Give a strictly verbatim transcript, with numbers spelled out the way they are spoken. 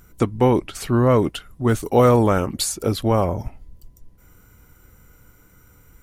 the boat throughout with oil lamps as well.